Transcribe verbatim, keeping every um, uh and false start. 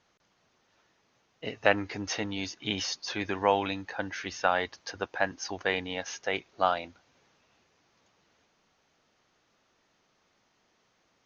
It then continues east through the rolling countryside to the Pennsylvania state line.